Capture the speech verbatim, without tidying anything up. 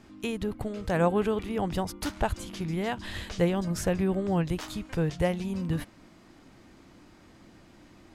et de contes. Alors aujourd'hui, ambiance toute particulière. D'ailleurs, nous saluerons l'équipe d'Aline de